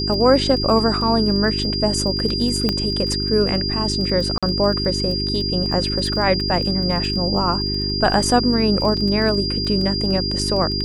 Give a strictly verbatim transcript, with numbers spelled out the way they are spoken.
A warship overhauling a merchant vessel could easily take its crew and passengers on board for safekeeping as prescribed by international law, but a submarine ordinarily could do nothing of the sort.